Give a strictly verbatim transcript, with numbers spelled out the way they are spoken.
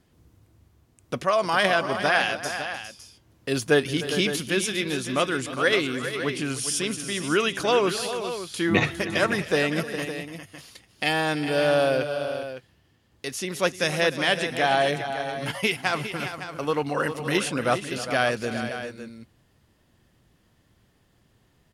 The problem I had with that is that he keeps visiting his mother's grave, which is seems to be really close to everything. And uh, it seems like the head magic guy might have a little more information about this guy than...